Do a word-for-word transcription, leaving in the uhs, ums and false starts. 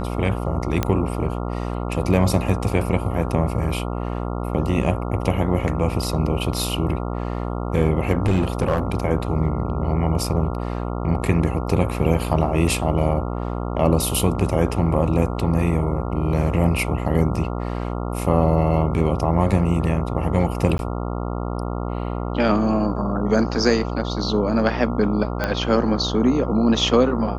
فراخ، فهتلاقيه كله فراخ. مش هتلاقي مثلا حتة فيها فراخ وحتة ما فيهاش. فدي أك- أكتر حاجة بحبها في السندوتشات السوري. أه بحب الاختراعات بتاعتهم، اللي هما مثلا ممكن بيحط لك فراخ على عيش، على على الصوصات بتاعتهم بقى، اللي هي التومية والرانش والحاجات دي. فبيبقى طعمها جميل يعني، بتبقى حاجة مختلفة. آه يبقى انت زي في نفس الذوق. انا بحب الشاورما السوري عموما. الشاورما